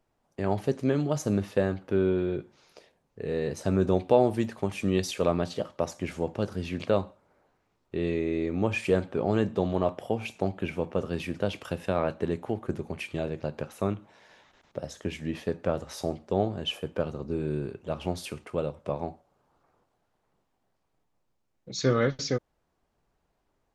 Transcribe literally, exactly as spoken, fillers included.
Et en fait, même moi, ça me fait un peu... euh, ça me donne pas envie de continuer sur la matière parce que je vois pas de résultat. Et moi, je suis un peu honnête dans mon approche. Tant que je vois pas de résultat, je préfère arrêter les cours que de continuer avec la personne parce que je lui fais perdre son temps et je fais perdre de l'argent surtout à leurs parents. C'est vrai, c'est